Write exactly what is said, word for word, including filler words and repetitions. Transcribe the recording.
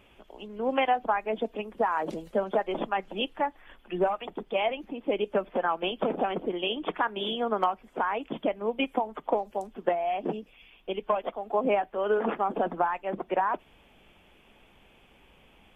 inúmeras vagas de aprendizagem. Então, já deixo uma dica para os jovens que querem se inserir profissionalmente. Esse é um excelente caminho no nosso site, que é nube ponto com ponto b r. Ele pode concorrer a todas as nossas vagas grátis.